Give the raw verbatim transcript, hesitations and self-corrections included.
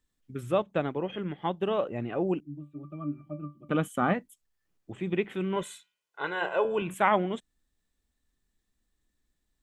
بالظبط، انا بروح المحاضره يعني اول، بص هو طبعا المحاضره بتبقى ثلاث ساعات، وفي بريك في النص. انا اول ساعه ونص